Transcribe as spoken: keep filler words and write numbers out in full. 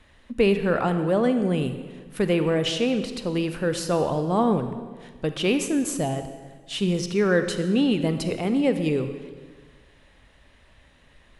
bade her unwillingly, for they were ashamed to leave her so alone. But Jason said, "She is dearer to me than to any of you.